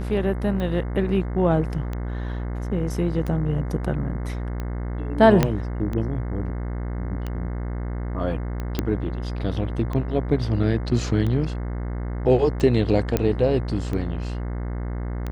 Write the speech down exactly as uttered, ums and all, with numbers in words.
prefiere tener el I Q alto. Sí, sí, yo también, totalmente. Eh, Dale. No, es que es lo mejor. Sí. A ver, ¿qué prefieres? ¿Casarte con la persona de tus sueños o tener la carrera de tus sueños?